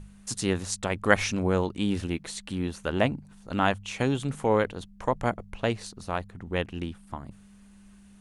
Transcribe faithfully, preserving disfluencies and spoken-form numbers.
This digression will easily excuse the length, and I have chosen for it as proper a place as I could readily find.